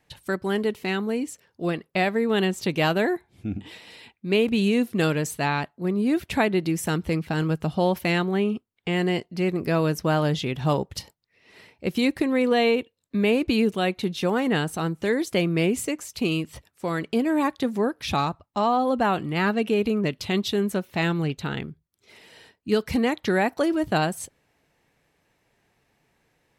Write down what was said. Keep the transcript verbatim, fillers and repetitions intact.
for blended families when everyone is together? Maybe you've noticed that when you've tried to do something fun with the whole family and it didn't go as well as you'd hoped. If you can relate, maybe you'd like to join us on Thursday, May sixteenth for an interactive workshop all about navigating the tensions of family time. You'll connect directly with us